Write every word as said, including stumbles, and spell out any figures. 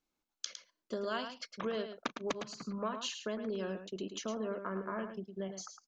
The liked group was much friendlier to each other and argued less.